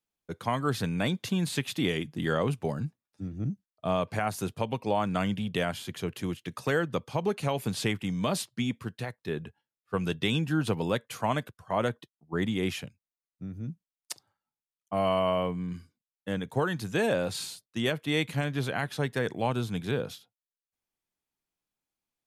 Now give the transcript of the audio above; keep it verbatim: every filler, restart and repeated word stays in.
the Congress in nineteen sixty-eight, the year I was born, mm-hmm. uh, passed this Public Law ninety dash six oh two, which declared the public health and safety must be protected from the dangers of electronic product radiation. Mm-hmm. Um, and according to this, the F D A kind of just acts like that law doesn't exist.